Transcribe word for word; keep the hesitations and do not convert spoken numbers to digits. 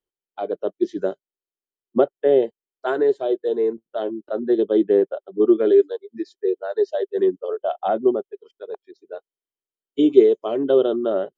ಆಗ ತಪ್ಪಿಸಿದ. ಮತ್ತೆ ತಾನೇ ಸಾಯ್ತೇನೆ ಅಂತ ತಂದೆಗೆ ಬೈದೆ, ಗುರುಗಳನ್ನ ನಿಂದಿಸಿದೆ, ತಾನೇ ಸಾಯ್ತೇನೆ ಅಂತ ಹೊರಟ. ಆಗ್ಲೂ ಮತ್ತೆ ಕೃಷ್ಣ ರಕ್ಷಿಸಿದ. ಹೀಗೆ ಪಾಂಡವರನ್ನ